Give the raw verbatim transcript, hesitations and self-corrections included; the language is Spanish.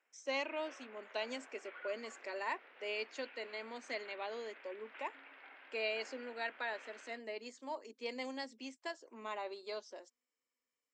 cerros y montañas que se pueden escalar. De hecho, tenemos el Nevado de Toluca, que es un lugar para hacer senderismo y tiene unas vistas maravillosas.